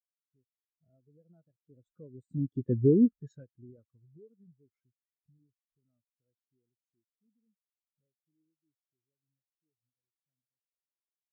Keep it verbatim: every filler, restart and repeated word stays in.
Губернатор Тверской области Никита Белых, писатель Яков Гордин, бывший министр финансов России Алексей Кудрин, телеведущий Владимир Познер, Александр